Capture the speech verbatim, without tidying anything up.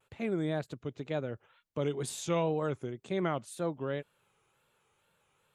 pain in the ass to put together, but it was so worth it. It came out so great.